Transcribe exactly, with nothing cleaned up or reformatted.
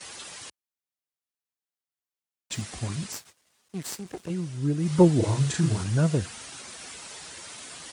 Two points. You see that they really belong to one another.